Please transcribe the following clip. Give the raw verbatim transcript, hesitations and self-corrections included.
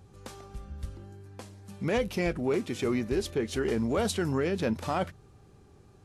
Meg can't wait to show you this picture in Western Ridge and Piper.